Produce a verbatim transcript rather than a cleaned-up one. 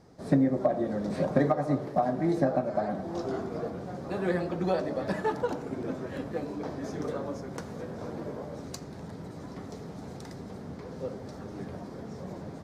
Seni rupa di Indonesia. Terima kasih Pak Andri, saya tanda tangan. Dan yang kedua nih Pak, yang isi pertama masuk.